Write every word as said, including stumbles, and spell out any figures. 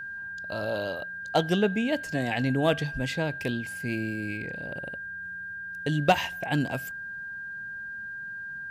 أغلبيتنا يعني نواجه مشاكل في البحث عن أفكار